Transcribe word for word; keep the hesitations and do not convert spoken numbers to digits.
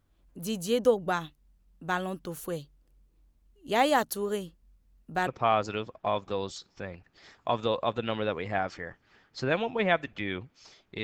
Didier Drogba, Ballon d'Or. Yaya Toure, Ballon positive of those things, of the of the number that we have here. So then what we have to do